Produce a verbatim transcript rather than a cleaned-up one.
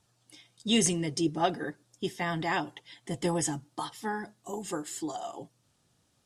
Using the debugger, he found out that there was a buffer overflow.